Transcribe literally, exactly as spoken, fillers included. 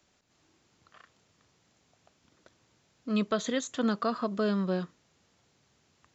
непосредственно каха бмв